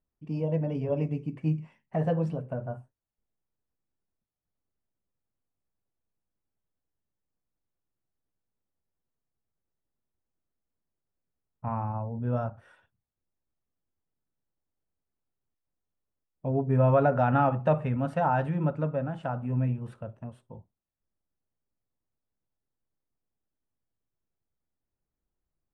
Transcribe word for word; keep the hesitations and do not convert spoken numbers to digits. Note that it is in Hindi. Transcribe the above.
थी, अरे मैंने ये वाली देखी थी, ऐसा कुछ लगता था। हाँ वो विवाह, और वो विवाह वाला गाना अब इतना फेमस है आज भी, मतलब है ना, शादियों में यूज करते हैं उसको।